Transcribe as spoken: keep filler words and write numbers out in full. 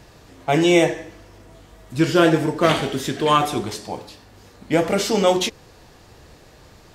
Они держали в руках эту ситуацию, Господь. Я прошу, научи